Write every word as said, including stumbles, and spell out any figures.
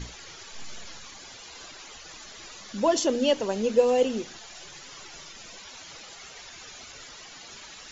Больше мне этого не говори.